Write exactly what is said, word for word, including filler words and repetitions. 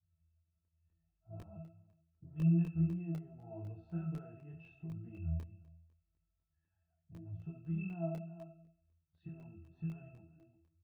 Mi ne primjenjujemo za sebe riječ sudbina. Sudbina sinonim